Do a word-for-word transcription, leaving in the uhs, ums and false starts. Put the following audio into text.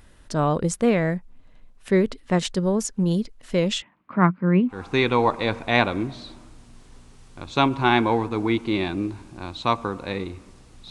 Doll is there. Fruit, vegetables, meat, fish, crockery. Theodore F. Adams, uh, sometime over the weekend, uh, suffered a